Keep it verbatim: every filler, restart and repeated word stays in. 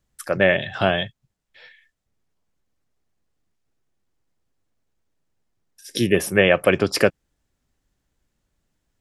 すかね。はい。好きですね。やっぱりどっちか。